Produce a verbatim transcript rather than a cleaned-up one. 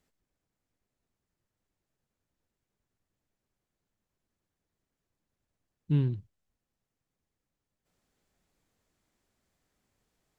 음,